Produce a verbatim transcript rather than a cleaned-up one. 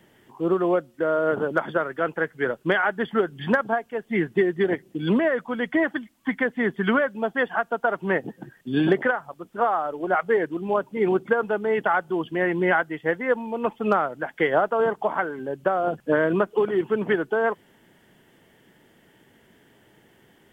يديروا له واد الحجر كانترا كبيره ما يعديش له بجنبها كاسيس دي ديريكت الماء يكون كيف في كاسيس الواد ما فيش حتى طرف ماء الكراه بالصغار والعباد والمواطنين والتلامذه ما يتعدوش ما يعديش هذه من نص النهار الحكايه هذا يلقوا حل المسؤولين في النفيذ